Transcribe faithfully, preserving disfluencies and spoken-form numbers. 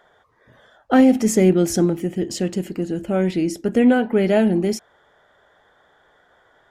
I have disabled some of the th- certificate authorities, but they're not greyed out in this.